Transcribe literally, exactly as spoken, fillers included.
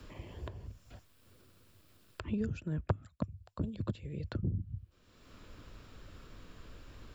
южный парк конъюнктивит